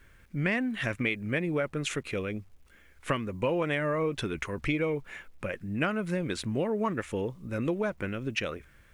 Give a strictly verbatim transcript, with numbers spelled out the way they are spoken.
Men have made many weapons for killing, from the bow and arrow to the torpedo, but none of them is more wonderful than the weapon of the jellyfish.